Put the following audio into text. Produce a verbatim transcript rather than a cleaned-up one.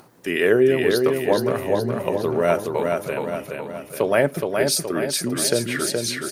The area the was area the former home of the Rathbone family, philanthropist through two centuries,